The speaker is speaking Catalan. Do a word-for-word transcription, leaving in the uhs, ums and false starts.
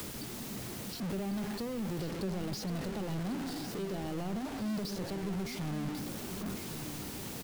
Gran actor i director de l'escena catalana, era alhora un destacat dibuixant.